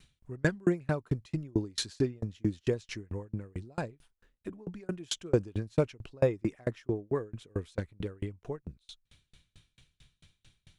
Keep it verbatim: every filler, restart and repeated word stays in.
Remembering how continually Sicilians use gesture in ordinary life, it will be understood that in such a play the actual words are of secondary importance.